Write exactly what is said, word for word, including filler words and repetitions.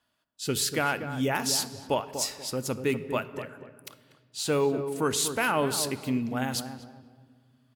So Scott, yes, but. So that's a big but there. So for a spouse, it can last